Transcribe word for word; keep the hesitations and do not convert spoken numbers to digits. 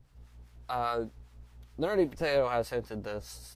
Uh, Nerdy Potato has hinted this